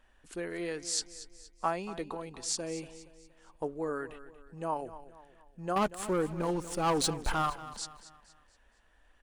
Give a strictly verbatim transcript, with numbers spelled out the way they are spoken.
If there is, I ain't a-going to say a word. No, not for no thousand pounds.